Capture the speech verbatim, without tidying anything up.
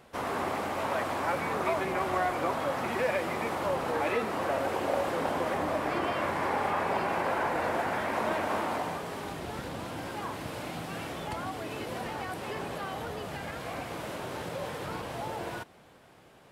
Like, how do you even know where I'm going? Yeah, you didn't know where I didn't.